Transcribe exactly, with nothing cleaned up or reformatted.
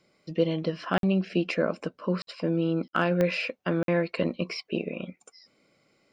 has been a defining feature of the post-famine Irish-American experience.